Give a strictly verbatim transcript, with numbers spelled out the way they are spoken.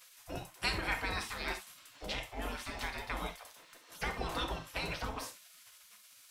O M V P desse mês de mil novecentos e oitenta e oito. Segundo em jogos